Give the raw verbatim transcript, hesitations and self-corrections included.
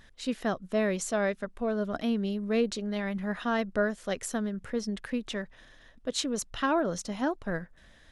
She felt very sorry for poor little Amy, raging there in her high berth like some imprisoned creature, but she was powerless to help her.